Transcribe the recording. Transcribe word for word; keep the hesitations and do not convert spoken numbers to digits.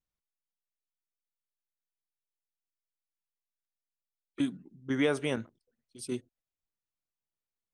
Vi- ¿Vivías bien? Sí, sí.